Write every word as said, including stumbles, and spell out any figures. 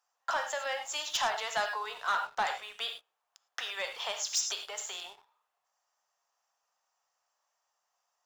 Conservancy charges are going up, but rebate period has stayed the same.